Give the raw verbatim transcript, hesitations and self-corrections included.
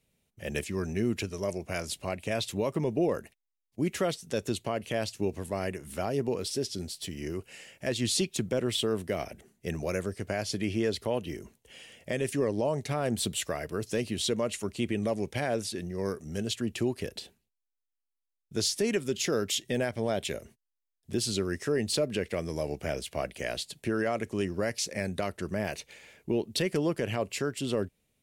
And if you're new to the Level Paths podcast, welcome aboard. We trust that this podcast will provide valuable assistance to you as you seek to better serve God in whatever capacity He has called you. And if you're a long-time subscriber, thank you so much for keeping Level Paths in your ministry toolkit. The state of the church in Appalachia. This is a recurring subject on the Level Paths podcast. Periodically, Rex and Doctor Matt will take a look at how churches are